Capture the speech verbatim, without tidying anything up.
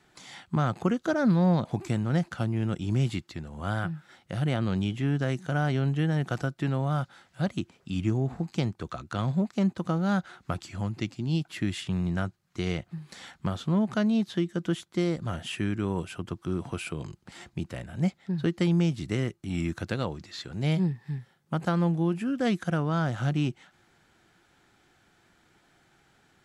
まあこれからの保険のね加入のイメージっていうのは、うん、やはりあのにじゅう代からよんじゅう代の方っていうのはやはり医療保険とかがん保険とかがまあ基本的に中心になってでまあ、その他に追加として、まあ、就労所得保障みたいなね、うん、そういったイメージで言う方が多いですよね。うんうん、またあのごじゅう代からはやはり